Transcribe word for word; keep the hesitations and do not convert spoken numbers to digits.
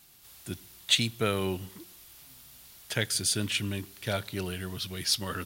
the cheapo Texas Instrument calculator was way smarter